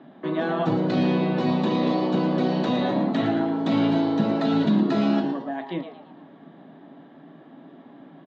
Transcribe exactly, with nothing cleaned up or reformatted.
We're back in.